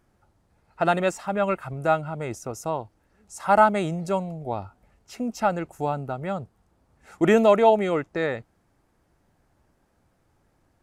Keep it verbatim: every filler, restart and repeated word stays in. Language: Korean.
하나님의 사명을 감당함에 있어서 사람의 인정과 칭찬을 구한다면 우리는 어려움이 올 때